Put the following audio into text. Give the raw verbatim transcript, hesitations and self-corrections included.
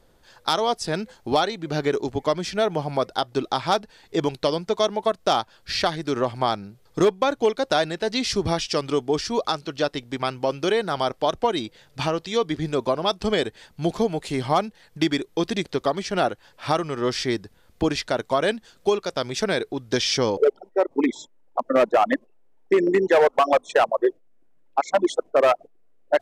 আরও আছেন ওয়ারি বিভাগের উপকমিশনার মোহাম্মদ আব্দুল আহাদ এবং তদন্ত কর্মকর্তা শাহিদুর রহমান। রোববার কলকাতায় নেতাজি সুভাষচন্দ্র বসু আন্তর্জাতিক বিমানবন্দরে নামার পরপরই ভারতীয় বিভিন্ন গণমাধ্যমের মুখোমুখি হন ডিবির অতিরিক্ত কমিশনার হারুনুর রশিদ। পরিষ্কার করেন কলকাতা মিশনের উদ্দেশ্য। পুলিশ আপনারা জানেন তিন দিন যাবৎ বাংলাদেশে আমাদের আসামি সত্তারা